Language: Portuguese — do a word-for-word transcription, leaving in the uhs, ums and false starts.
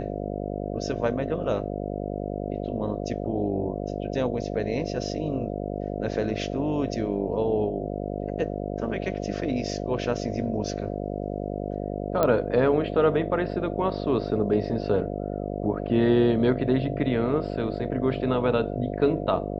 você vai melhorar. E tu, mano, tipo, tu tem alguma experiência assim no F L Studio? Ou é, também o que é que te fez gostar assim de música? Cara, é uma história bem parecida com a sua, sendo bem sincero. Porque meio que desde criança eu sempre gostei, na verdade, de cantar.